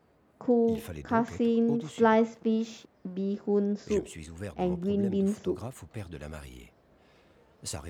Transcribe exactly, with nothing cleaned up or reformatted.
Il fallait donc être Kukasin, au-dessus. sliced fish, bihun Je me soup, suis ouvert pour and en green problème de bean soup. photographe au père de la mariée. Ça